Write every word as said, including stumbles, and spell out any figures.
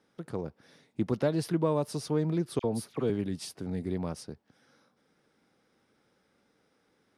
зеркало и пытались любоваться своим лицом, строя величественные гримасы.